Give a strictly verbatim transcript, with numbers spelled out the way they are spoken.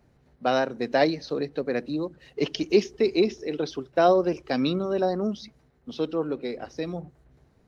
va a dar detalles sobre este operativo, es que este es el resultado del camino de la denuncia. Nosotros lo que hacemos